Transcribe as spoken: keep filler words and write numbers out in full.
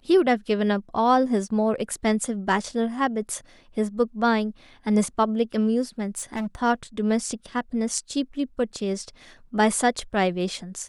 He would have given up all his more expensive bachelor habits, his book buying, and his public amusements, and thought domestic happiness cheaply purchased by such privations.